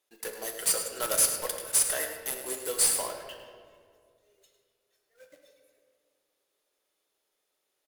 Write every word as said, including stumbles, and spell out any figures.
de Microsoft no la soporta Skype en Windows Phone.